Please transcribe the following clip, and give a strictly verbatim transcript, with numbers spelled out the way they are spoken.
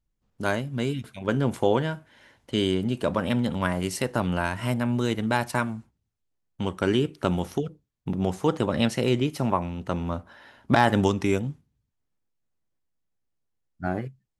Đấy, mấy phỏng vấn đường phố nhá. Thì như kiểu bọn em nhận ngoài thì sẽ tầm là hai năm mươi đến ba trăm một clip tầm một phút. Một phút thì bọn em sẽ edit trong vòng tầm ờ, ba đến bốn tiếng. Đấy.